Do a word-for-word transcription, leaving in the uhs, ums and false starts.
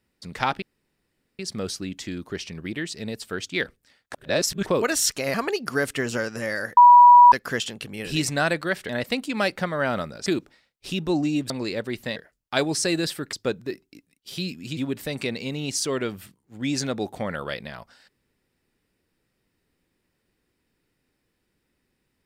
copies, mostly to Christian readers in its first year. That's quote. What a scam. How many grifters are there in the Christian community? He's not a grifter, and I think you might come around on this. He believes strongly everything. I will say this for, but the, he, he, you would think in any sort of reasonable corner right now,